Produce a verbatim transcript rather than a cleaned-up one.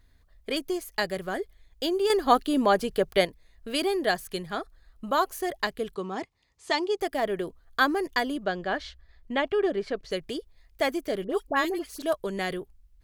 Riteish Agarwal, Indian hockey మాజీ captain Viren Rasquinha, boxer Akhil Kumar, సంగీతకారుడు Aman Ali Bangash, నటుడు రిషబ్ శెట్టి తదితరులు ప్యానలిస్టుల్లో ఉన్నారు.